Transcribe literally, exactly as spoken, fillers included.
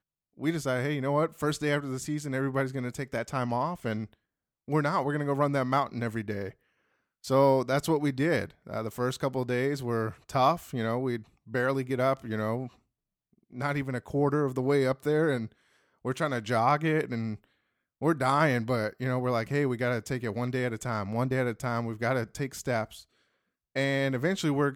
we decided, hey, you know what? First day after the season, everybody's going to take that time off, and we're not. We're going to go run that mountain every day. So that's what we did. Uh, the first couple of days were tough. You know, we'd barely get up, you know, not even a quarter of the way up there, and we're trying to jog it, and we're dying, but, you know, we're like, hey, we got to take it one day at a time, one day at a time. We've got to take steps. And eventually we're